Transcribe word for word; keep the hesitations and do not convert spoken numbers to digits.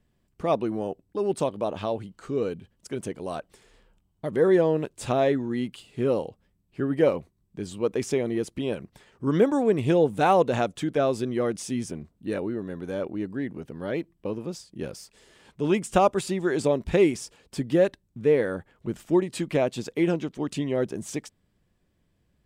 Probably won't. We'll talk about how he could. It's going to take a lot. Our very own Tyreek Hill. Here we go. This is what they say on E S P N. Remember when Hill vowed to have two thousand yard season? Yeah, we remember that. We agreed with him, right? Both of us? Yes. The league's top receiver is on pace to get there with forty-two catches, eight hundred fourteen yards, and six